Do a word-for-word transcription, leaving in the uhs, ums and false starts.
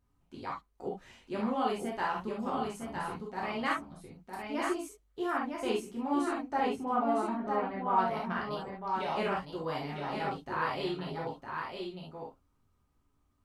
jakku. Ja mulla oli se täällä synttäreinä. Ja siis ihan basic. Mulla on synttärit, mulla voi olla vähän tällainen vaate, että mä en erottuu enemmän ja mitään. Ei mitään. Ei niinku...